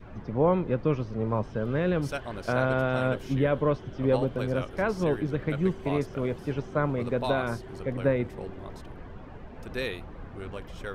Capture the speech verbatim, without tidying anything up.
сетевом, я тоже занимался эн элем. А, я просто тебе об этом не рассказывал и заходил, скорее всего, я в те же самые года, когда и